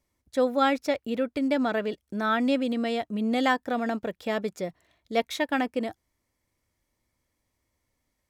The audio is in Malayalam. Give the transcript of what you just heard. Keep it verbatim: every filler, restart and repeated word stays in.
ചൊവ്വാഴ്ച ഇരുട്ടിന്റെ മറവിൽ നാണ്യവിനിമയ മിന്നലാക്രമണം പ്രഖ്യാപിച്ച് ലക്ഷക്കണക്കിന്